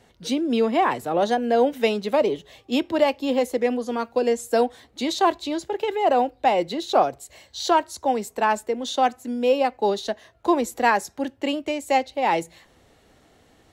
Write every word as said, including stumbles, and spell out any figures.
de mil reais. A loja não vende varejo. E por aqui recebemos uma coleção de shortinhos, porque verão pede shorts. Shorts com strass, temos shorts meia coxa com strass por trinta e sete reais.